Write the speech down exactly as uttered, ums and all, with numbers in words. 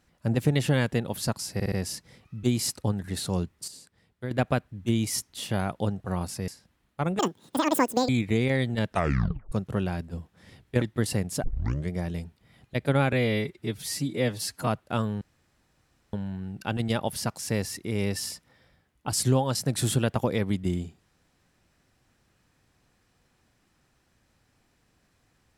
Ang definition natin of success based on results. Pero dapat based siya on process. Parang ganun. Kasi ang results very rare na tayo kontrolado. Pero one hundred percent sa galing. Like kunwari, if C F Scott ang um, ano niya of success is as long as nagsusulat ako everyday,